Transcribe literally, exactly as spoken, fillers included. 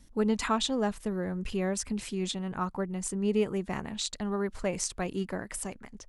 When Natasha left the room, Pierre's confusion and awkwardness immediately vanished and were replaced by eager excitement.